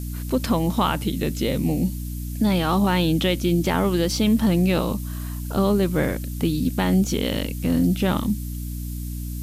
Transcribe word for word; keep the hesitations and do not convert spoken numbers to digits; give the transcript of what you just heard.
不同话题的节目。那也要欢迎最近加入的新朋友 Oliver、李班杰跟 John。